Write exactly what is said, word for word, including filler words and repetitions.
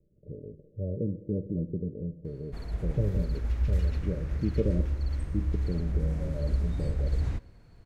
Uh, and just like it also, uh, uh, yeah, keep it up, keep the thing uh,